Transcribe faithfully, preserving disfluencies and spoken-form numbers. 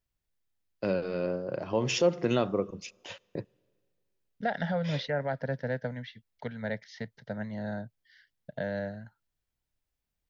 آه هو مش شرط نلعب برقم ستة. لا، نحاول نمشي أربعة تلاتة تلاتة ونمشي بكل المراكز ستة تمانية. آه